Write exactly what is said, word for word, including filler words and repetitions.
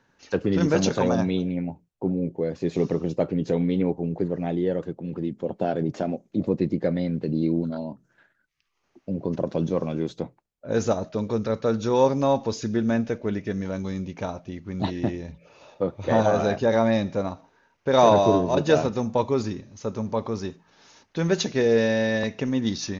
Cioè, quindi Tu diciamo invece c'è un come... minimo, comunque, sì, solo per curiosità, quindi c'è un minimo comunque giornaliero che comunque devi portare, diciamo, ipoteticamente di uno, un contratto al giorno, giusto? Esatto, un contratto al giorno, possibilmente quelli che mi vengono indicati, quindi Ok, no, eh, è- chiaramente no. era Però oggi è curiosità. stato un po' così, è stato un po' così. Tu invece che, che mi dici?